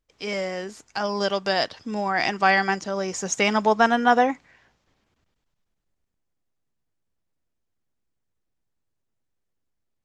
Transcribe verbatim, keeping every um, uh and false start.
is a little bit more environmentally sustainable than another?